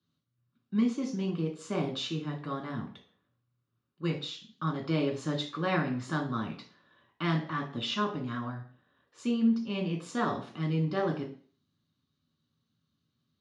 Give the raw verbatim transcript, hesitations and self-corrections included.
Missus Mingott said she had gone out, which, on a day of such glaring sunlight, and at the shopping hour, seemed in itself an indelicate